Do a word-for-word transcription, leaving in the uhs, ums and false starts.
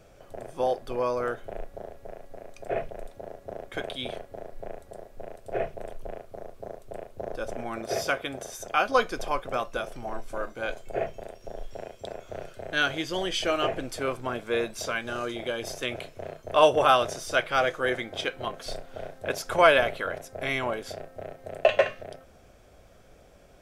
Vault Dweller, Cookie, Deathmourn in a second. I'd like to talk about Deathmourn for a bit. Now, he's only shown up in two of my vids. I know you guys think, oh wow, it's a psychotic raving chipmunks. It's quite accurate. Anyways.